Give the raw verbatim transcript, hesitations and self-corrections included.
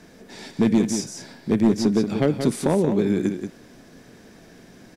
Maybe it's maybe it's a bit hard to follow, but it, it,